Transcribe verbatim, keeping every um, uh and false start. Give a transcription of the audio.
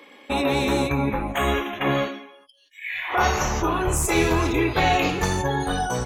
不管笑與悲。